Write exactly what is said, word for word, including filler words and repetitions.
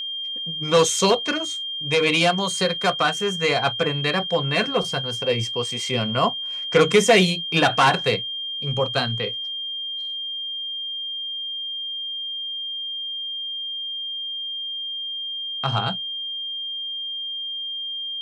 Nosotros deberíamos ser capaces de aprender a ponerlos a nuestra disposición, ¿no? Creo que es ahí la parte importante. Ajá.